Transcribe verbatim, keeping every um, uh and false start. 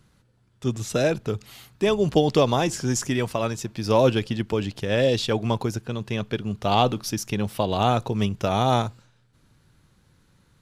Tudo certo? Tem algum ponto a mais que vocês queriam falar nesse episódio aqui de podcast? Alguma coisa que eu não tenha perguntado, que vocês queiram falar, comentar?